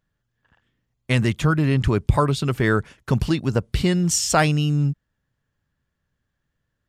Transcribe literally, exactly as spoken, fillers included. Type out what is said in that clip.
And they turned it into a partisan affair, complete with a pin signing